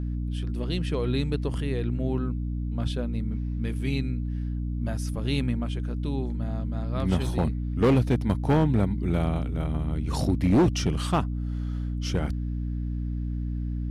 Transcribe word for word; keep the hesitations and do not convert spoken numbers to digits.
של דברים שעולים בתוכי אל מול מה שאני מבין מהספרים, ממה שכתוב, מה, מהרב נכון. שלי. נכון, לא לתת מקום ל, ל, לייחודיות שלך, שאת